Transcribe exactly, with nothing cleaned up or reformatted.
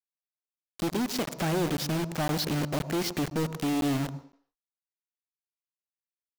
Didn't set fire to some cows in the office before cleaning.